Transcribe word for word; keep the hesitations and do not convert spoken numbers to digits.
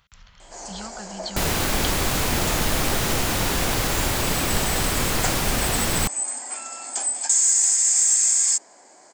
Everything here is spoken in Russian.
Йога видео.